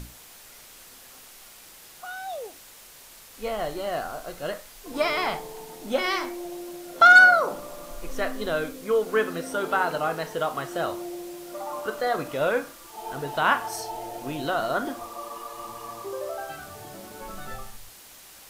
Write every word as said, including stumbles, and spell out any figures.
Oh! Yeah, yeah, I, I got it. Yeah! Yeah! Oh! Except, you know, your rhythm is so bad that I mess it up myself. But there we go. And with that, we learn...